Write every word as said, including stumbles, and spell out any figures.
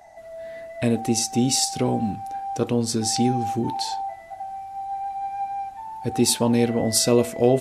En het is die stroom dat onze ziel voedt. Het is wanneer we onszelf